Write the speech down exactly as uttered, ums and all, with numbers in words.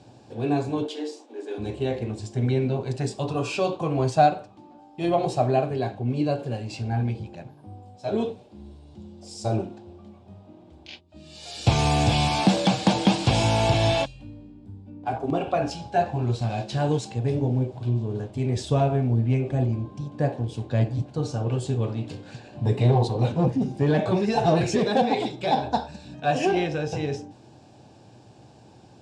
Buenas noches, desde donde quiera que nos estén viendo. Este es otro Shot con Moezart y hoy vamos a hablar de la comida tradicional mexicana. ¡Salud! ¡Salud! A comer pancita con los agachados, que vengo muy crudo. La tiene suave, muy bien calientita, con su callito sabroso y gordito. ¿De qué vamos a hablar? De la comida tradicional mexicana. Así es, así es.